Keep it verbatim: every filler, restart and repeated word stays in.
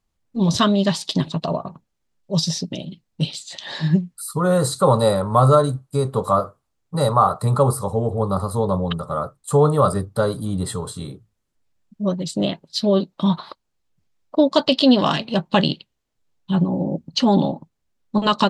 もう酸味が好きな方はおすすめです。それ、しかもね、混ざり系とか、ね、まあ、添加物がほぼほぼなさそうなもんだから、腸には絶対いいでしょうし、そうですね。そう、あ、効果的にはやっぱり、あの、腸のお腹